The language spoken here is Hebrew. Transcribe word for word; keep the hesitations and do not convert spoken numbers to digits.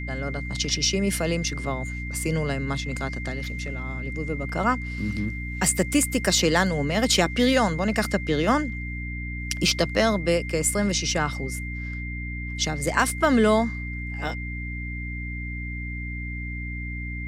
אני לא יודעת מה, שישים מפעלים שכבר עשינו להם מה שנקרא את התהליכים של הליווי ובקרה. הסטטיסטיקה שלנו אומרת שהפריון, בואו ניקח את הפריון, השתפר בכ-עשרים ושישה אחוז. עכשיו, זה אף פעם לא...